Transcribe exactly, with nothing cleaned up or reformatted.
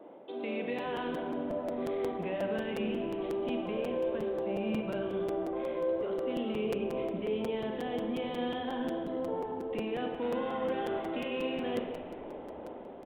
Тебя говорить тебе спасибо, все сильней день ото дня. Ты опора.